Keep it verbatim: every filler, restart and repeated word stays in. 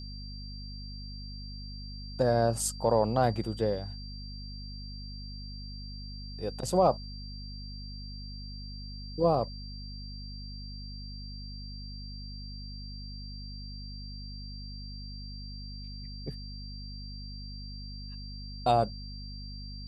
Tes corona gitu deh. Ya tes swab, swab. Ah,